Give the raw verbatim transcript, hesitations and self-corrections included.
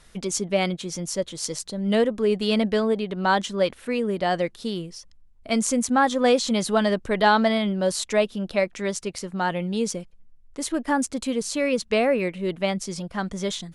disadvantages in such a system, notably the inability to modulate freely to other keys. And since modulation is one of the predominant and most striking characteristics of modern music, this would constitute a serious barrier to advances in composition.